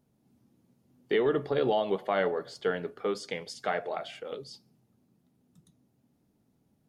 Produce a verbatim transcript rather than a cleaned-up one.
They were to play along with fireworks during the post-game Sky Blast shows.